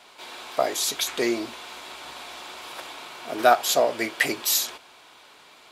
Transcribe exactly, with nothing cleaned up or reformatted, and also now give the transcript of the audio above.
by sixteen, and that sort of repeats